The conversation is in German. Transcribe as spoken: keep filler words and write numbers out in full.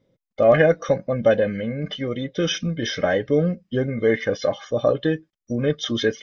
Daher kommt man bei der mengentheoretischen Beschreibung irgendwelcher Sachverhalte ohne zusätzliche